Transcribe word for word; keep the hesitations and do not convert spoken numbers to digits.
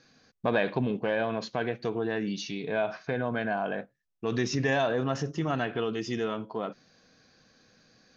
Vabbè, comunque era uno spaghetto con le alici, era fenomenale. Lo desidero, è una settimana che lo desidero ancora.